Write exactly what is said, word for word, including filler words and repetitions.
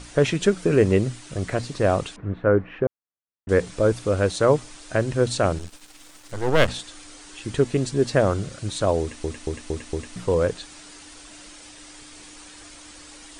So she took the linen and cut it out and sewed shirts of it both for herself and her son. And the rest she took into the town and sold for it.